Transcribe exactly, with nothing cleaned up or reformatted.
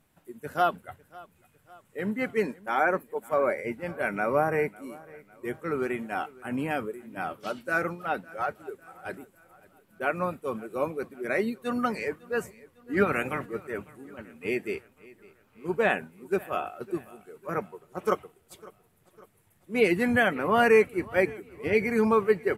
इंतखाब का MDP तारफ कोफावा agenda नवारे की देखल वेरिना अनिया वेरिना गद्दारुना गातु अदि दानोंतो मिगोंग गति रैतुन्नं एव्वेस यो रंगल गोते भूमन नेदे नुबैन नुगफा अतु बुगे वरब हत्रक मी एजेंडा नवारे की पैक मेगिरि हुम वेज्ज